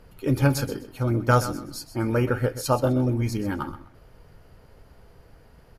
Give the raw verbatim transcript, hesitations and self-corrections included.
intensity, killing dozens, and later hit southern Louisiana.